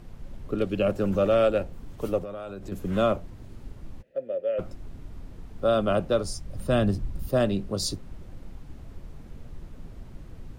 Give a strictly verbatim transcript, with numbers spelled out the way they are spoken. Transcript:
كل بدعة ضلالة، كل ضلالة في النار. أما بعد، فمع الدرس الثاني الثاني والست